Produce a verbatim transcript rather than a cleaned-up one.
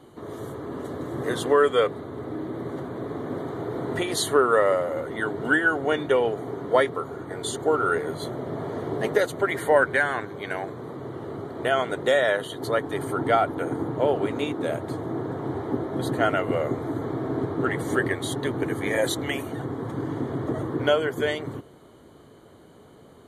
is where the piece for uh, your rear window wiper and squirter is. I think that's pretty far down, you know, down the dash. It's like they forgot to, oh, we need that. It's kind of uh, pretty freaking stupid if you ask me. Another thing,